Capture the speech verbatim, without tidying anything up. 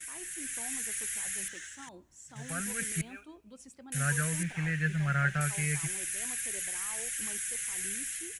Tais sintomas associados à infecção são o envolvimento do sistema nervoso central. Então, pode causar um edema cerebral, uma encefalite